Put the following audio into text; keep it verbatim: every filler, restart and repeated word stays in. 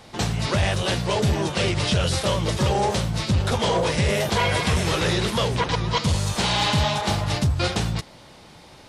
Rattle and roll, baby, just on the floor. Come over here and do a little more.